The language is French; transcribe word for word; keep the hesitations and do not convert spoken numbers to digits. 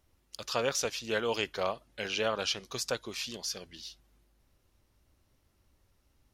À travers sa filiale Horeca, elle gère la chaîne Costa Coffee en Serbie.